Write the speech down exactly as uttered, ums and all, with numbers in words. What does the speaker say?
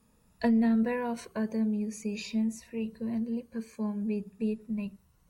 A number of other musicians frequently perform with Beatnik.